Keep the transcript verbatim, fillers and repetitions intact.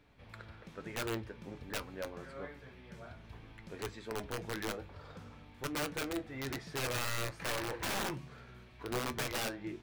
praticamente andiamo andiamo perché ci sono un po' un coglione. Fondamentalmente ieri sera stavamo prendendo i bagagli